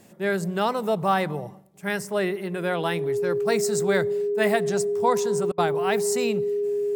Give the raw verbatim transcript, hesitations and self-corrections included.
There is none of the Bible translated into their language. There are places where they had just portions of the Bible. I've seen